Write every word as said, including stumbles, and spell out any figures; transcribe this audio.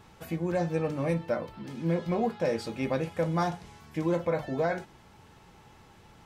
figuras de los noventa. Me, me gusta eso, que parezcan más figuras para jugar